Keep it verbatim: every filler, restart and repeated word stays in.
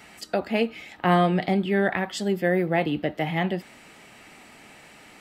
okay? Um, and you're actually very ready, but the Hand of